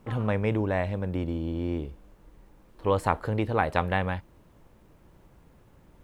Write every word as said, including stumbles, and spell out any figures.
ทำไมไม่ดูแลให้มันดีๆโทรศัพท์เครื่องที่เท่าไหร่จำได้ไหม